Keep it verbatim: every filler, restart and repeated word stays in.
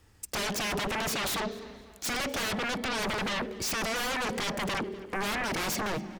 ചെയ്തതിനു ശേഷം ചില ക്യാബിനറ്റ് മേഖലകൾ ശരിയായി നിൽക്കാത്തതിൽ ഞാൻ നിരാശനായി.